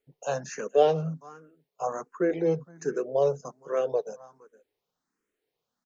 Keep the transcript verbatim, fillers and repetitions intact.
and Shaban are a prelude to the month of Ramadan.